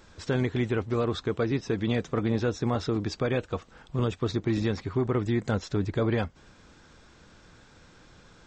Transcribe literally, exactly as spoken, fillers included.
Остальных лидеров белорусской оппозиции обвиняют в организации массовых беспорядков в ночь после президентских выборов девятнадцатого декабря.